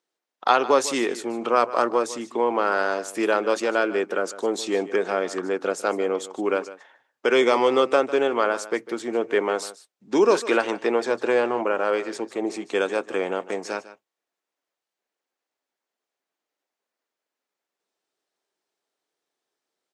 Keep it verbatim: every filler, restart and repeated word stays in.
Algo así, es un rap, algo así como más tirando hacia las letras conscientes, a veces letras también oscuras, pero digamos no tanto en el mal aspecto, sino temas duros que la gente no se atreve a nombrar a veces o que ni siquiera se atreven a pensar.